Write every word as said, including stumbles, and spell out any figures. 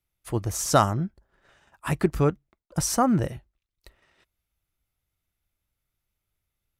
for the sun, I could put a sun there.